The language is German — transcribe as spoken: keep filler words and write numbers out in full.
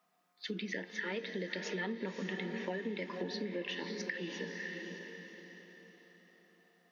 Zu dieser Zeit litt das Land noch unter den Folgen der großen Wirtschaftskrise.